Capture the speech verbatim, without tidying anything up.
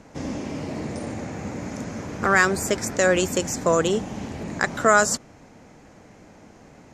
around six thirty, six forty, across